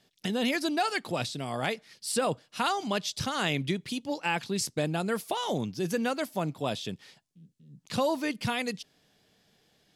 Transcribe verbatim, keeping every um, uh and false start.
And then here's another question, all right? So how much time do people actually spend on their phones? It's another fun question. COVID kind of